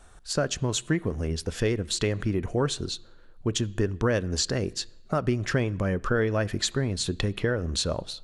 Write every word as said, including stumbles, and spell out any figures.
Such most frequently is the fate of stampeded horses, which have been bred in the States, not being trained by a prairie life experience to take care of themselves.